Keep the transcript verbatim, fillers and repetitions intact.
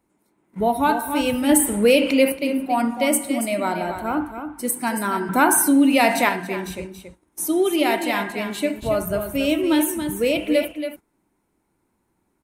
बहुत famous weight lifting contest होने वाला था जिसका नाम था Surya championship. Surya championship was the famous weight lift